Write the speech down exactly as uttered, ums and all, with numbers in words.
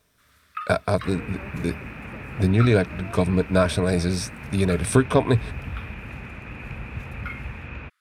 Uh, uh, the, the, the newly elected government nationalises the United Fruit Company.